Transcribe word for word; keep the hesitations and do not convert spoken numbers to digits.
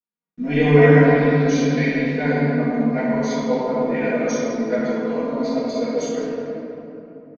No hi haurà cap limitació tècnica en implementar qualsevol bandera de les comunitats autònomes de l'Estat espanyol.